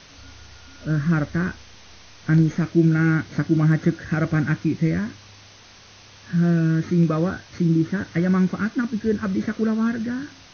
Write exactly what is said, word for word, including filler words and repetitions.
eh, harta anu sakumna sakumaha ceuk harapan aki teh ya sing bawa sing bisa aya manfaatna pikeun abdi sakulawarga.